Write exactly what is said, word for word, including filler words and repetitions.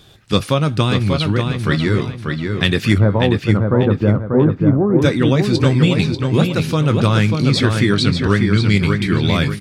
The fun of dying was written for you, for you. And if you have always been afraid of death, or if you worry that your life has no meaning, let the fun of dying ease your fears and bring new meaning to your life.